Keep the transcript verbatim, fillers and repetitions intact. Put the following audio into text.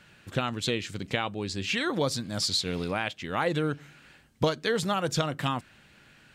conversation for the Cowboys this year. Wasn't necessarily last year either, but there's not a ton of confidence